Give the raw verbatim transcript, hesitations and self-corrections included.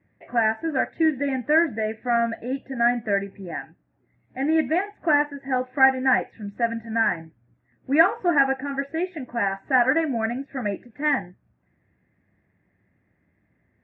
Classes are Tuesday and Thursday from eight to nine thirty p m and the advanced class is held Friday nights from seven to nine. We also have a conversation class Saturday mornings from eight to ten.